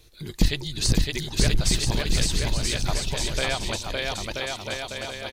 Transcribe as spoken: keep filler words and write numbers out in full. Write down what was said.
Le crédit de cette découverte a se faire